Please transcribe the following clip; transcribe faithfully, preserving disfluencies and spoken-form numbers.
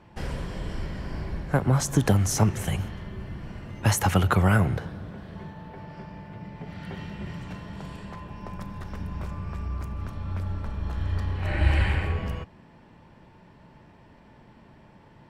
That must have done something. Best have a look around.